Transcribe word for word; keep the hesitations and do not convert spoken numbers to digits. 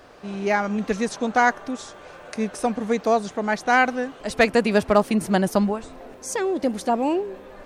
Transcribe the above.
E há muitas vezes contactos que, que são proveitosos para mais tarde. As expectativas para o fim de semana são boas? São, o tempo está bom,